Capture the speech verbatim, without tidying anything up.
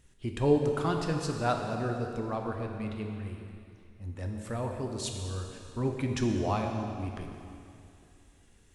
He told the contents of that letter that the robber had made him read, and then Frau Hildesmuller broke into wild weeping.